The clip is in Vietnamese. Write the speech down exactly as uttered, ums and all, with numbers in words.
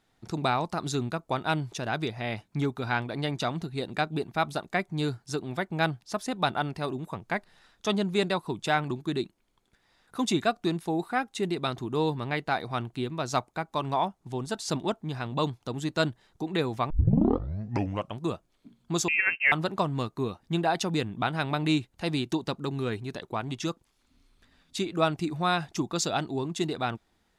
Thông báo tạm dừng các quán ăn, trà đá vỉa hè, nhiều cửa hàng đã nhanh chóng thực hiện các biện pháp giãn cách như dựng vách ngăn, sắp xếp bàn ăn theo đúng khoảng cách, cho nhân viên đeo khẩu trang đúng quy định. Không chỉ các tuyến phố khác trên địa bàn thủ đô mà ngay tại Hoàn Kiếm và dọc các con ngõ vốn rất sầm uất như Hàng Bông, Tống Duy Tân cũng đều vắng, đồng loạt đóng cửa. Một số quán vẫn còn mở cửa nhưng đã cho biển bán hàng mang đi thay vì tụ tập đông người như tại quán như trước. Chị Đoàn Thị Hoa, chủ cơ sở ăn uống trên địa bàn